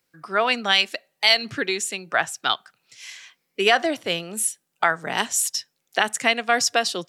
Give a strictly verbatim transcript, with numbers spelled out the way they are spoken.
growing life and producing breast milk. The other things are rest. That's kind of our specialty.